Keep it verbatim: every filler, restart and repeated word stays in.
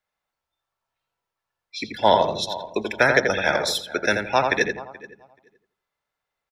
He paused, looked back at the house, but then pocketed it.